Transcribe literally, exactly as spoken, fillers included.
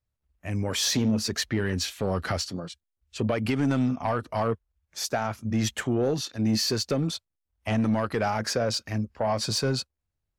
and more seamless experience for our customers. So by giving them our, our staff these tools and these systems and the market access and processes,